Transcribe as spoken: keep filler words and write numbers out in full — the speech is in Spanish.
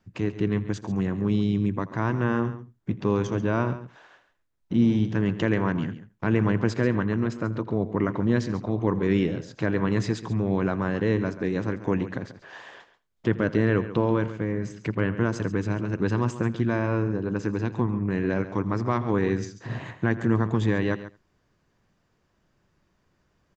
que tienen pues comida muy, muy bacana y todo eso allá, y también que Alemania. Alemania, pues que Alemania no es tanto como por la comida, sino como por bebidas, que Alemania sí es como la madre de las bebidas alcohólicas, que para tener el Oktoberfest, que por ejemplo la cerveza, la cerveza más tranquila, la, la cerveza con el alcohol más bajo es la que uno consideraría